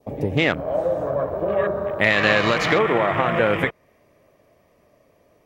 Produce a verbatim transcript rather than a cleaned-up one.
to him. And uh, let's go to our Honda victory.